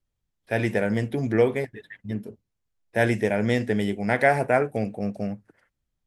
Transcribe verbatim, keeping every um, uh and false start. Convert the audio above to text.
O sea, literalmente un bloque de cemento. O sea, literalmente me llegó una caja tal con, con, con,